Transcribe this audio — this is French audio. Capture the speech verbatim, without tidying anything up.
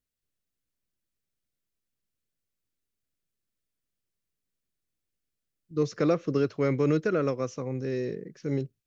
Dans ce cas-là, il faudrait trouver un bon hôtel alors à Sarandé-Examil.